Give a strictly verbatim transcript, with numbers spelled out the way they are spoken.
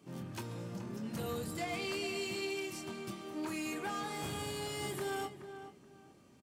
Those days